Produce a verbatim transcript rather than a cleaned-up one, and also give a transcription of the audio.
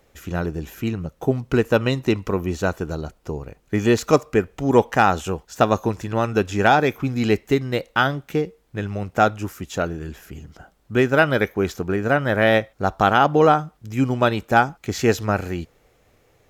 finale del film completamente improvvisate dall'attore. Ridley Scott per puro caso stava continuando a girare e quindi le tenne anche nel montaggio ufficiale del film. Blade Runner è questo, Blade Runner è la parabola di un'umanità che si è smarrita.